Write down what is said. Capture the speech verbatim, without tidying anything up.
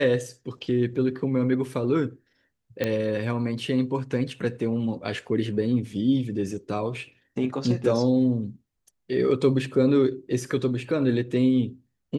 É, porque pelo que o meu amigo falou, é, realmente é importante para ter uma, as cores bem vívidas e tal. Sim, com certeza. Então, eu estou buscando, esse que eu estou buscando, ele tem